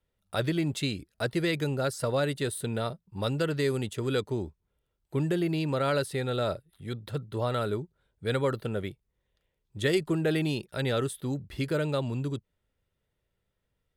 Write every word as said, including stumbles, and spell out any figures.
అదిలించి అతివేగంగా సవారి చేస్తున్న మందరదేవుని చెవులకు కుండలినీ మరాళసేనల యుద్ధధ్వానాలు వినబడుతున్నవి జై కుండలినీ అని అరుస్తూ భీకరంగా ముందుకు.